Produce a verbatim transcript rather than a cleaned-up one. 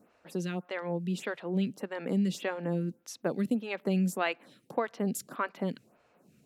resources out there, and we'll be sure to link to them in the show notes. But we're thinking of things like portents, content,